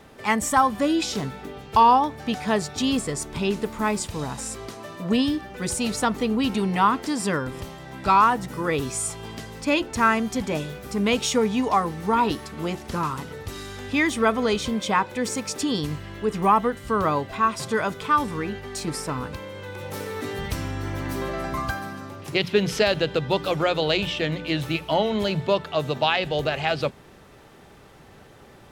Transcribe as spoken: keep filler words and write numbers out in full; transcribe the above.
and salvation, all because Jesus paid the price for us. We receive something we do not deserve, God's grace. Take time today to make sure you are right with God. Here's Revelation chapter sixteen with Robert Furrow, pastor of Calvary, Tucson. It's been said that the book of Revelation is the only book of the Bible that has a